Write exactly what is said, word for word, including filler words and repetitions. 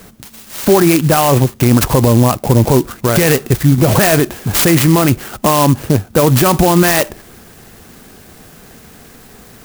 forty-eight dollars with Gamers Club Unlocked, quote unquote. Right. Get it. If you don't have it, saves you money. Um, they'll jump on that.